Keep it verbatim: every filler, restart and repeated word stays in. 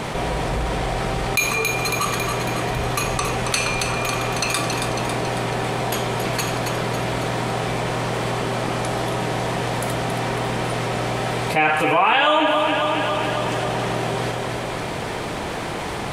Cap the vial.